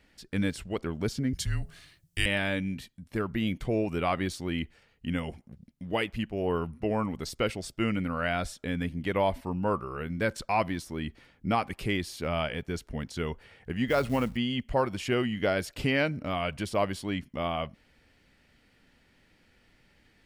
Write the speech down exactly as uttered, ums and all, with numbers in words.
and it's what they're listening to. And they're being told that obviously, you know, white people are born with a special spoon in their ass and they can get off for murder. And that's obviously not the case uh, at this point. So if you guys want to be part of the show, you guys can. Uh, just obviously... Uh,